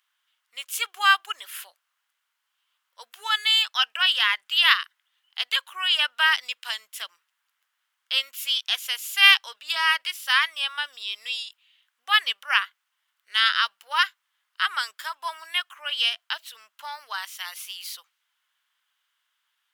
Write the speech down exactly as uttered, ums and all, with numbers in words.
Ne tibua bu ne fo. Obuo ne odo yade a ede kro ye ba nipa ntam. Enti esese obia de saa niema mienu yi bɔ ne bra na aboa amanka bom ne kro ye atumpon wa asase so.